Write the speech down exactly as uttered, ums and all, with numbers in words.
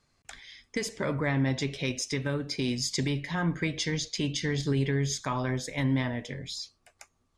This program educates devotees to become preachers, teachers, leaders, scholars, and managers.